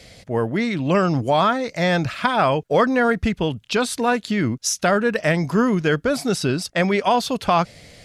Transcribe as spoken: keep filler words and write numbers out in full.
where we learn why and how ordinary people just like you started and grew their businesses. And we also talk